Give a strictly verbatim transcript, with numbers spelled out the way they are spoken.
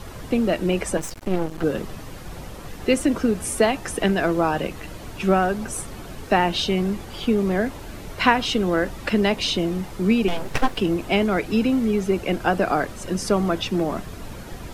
thing that makes us feel good. This includes sex and the erotic, drugs, fashion, humor, passion work, connection, reading, cooking, and or eating, music, and other arts, and so much more.